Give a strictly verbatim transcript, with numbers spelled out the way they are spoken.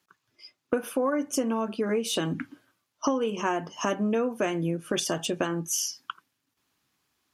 Before its inauguration, Holyhead had no venue for such events.